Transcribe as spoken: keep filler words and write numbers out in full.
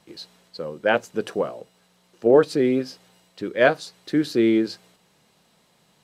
C's. So that's the twelve. Four C's, two F's, two C's,